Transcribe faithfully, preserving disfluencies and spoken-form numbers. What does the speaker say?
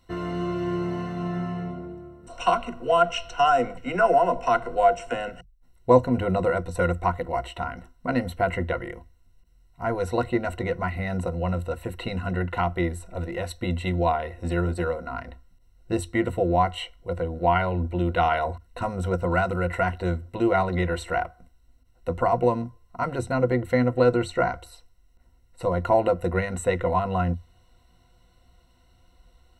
Pocket Watch time. You know I'm a Pocket Watch fan. Welcome to another episode of Pocket Watch Time. My name is Patrick W. I was lucky enough to get my hands on one of the fifteen hundred copies of the S B G Y zero zero nine. This beautiful watch with a wild blue dial comes with a rather attractive blue alligator strap. The problem? I'm just not a big fan of leather straps. So I called up the Grand Seiko online.